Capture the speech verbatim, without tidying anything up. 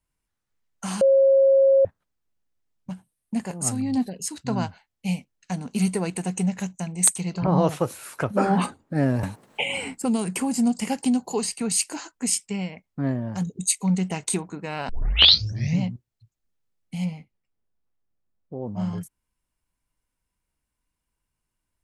ああ、ま、なんかあのそういうなんかソフトは、うん。ええ、あの入れてはいただけなかったんですけれどああ、も、そうですか。もうええ。その教授の手書きの公式を四苦八苦して、ええ。あの打ち込んでた記憶がね。ええ。そうなんああ。です。